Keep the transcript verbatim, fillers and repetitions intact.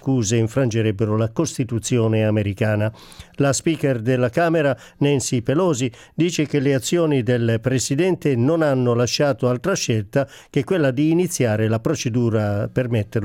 accuse infrangerebbero la Costituzione americana. La Speaker della Camera, Nancy Pelosi, dice che le azioni del Presidente non hanno lasciato altra scelta che quella di iniziare la procedura per metterlo